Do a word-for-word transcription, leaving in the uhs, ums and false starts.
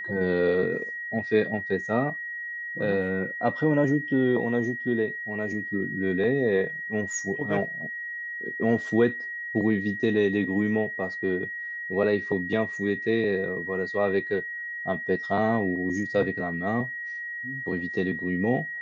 Euh, on fait, on fait ça. Ouais. Euh, après, on ajoute le, on ajoute le lait. On ajoute le, le lait et on, fou- Ok. on, on fouette pour éviter les, les grumeaux parce que voilà, il faut bien fouetter, euh, voilà, soit avec euh, un pétrin ou juste avec la main pour éviter les grumeaux.